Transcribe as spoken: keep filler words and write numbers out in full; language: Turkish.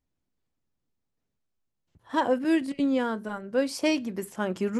Ha, öbür dünyadan böyle şey gibi, sanki